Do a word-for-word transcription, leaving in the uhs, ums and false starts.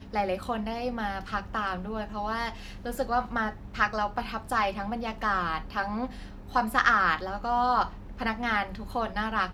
หลายๆคนได้มาพักตามด้วยเพราะว่ารู้สึกว่ามาพักแล้วประทับใจทั้งบรรยากาศทั้งความสะอาดแล้วก็พนักงานทุกคนน่ารัก